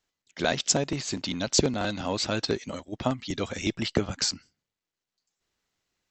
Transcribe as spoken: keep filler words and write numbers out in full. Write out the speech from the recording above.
Gleichzeitig sind die nationalen Haushalte in Europa jedoch erheblich gewachsen.